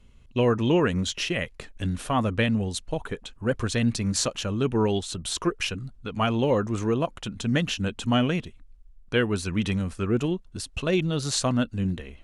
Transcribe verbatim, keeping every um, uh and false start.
Lord Loring's cheque in Father Benwell's pocket, representing such a liberal subscription that my lord was reluctant to mention it to my lady. There was the reading of the riddle, as plain as the sun at noonday.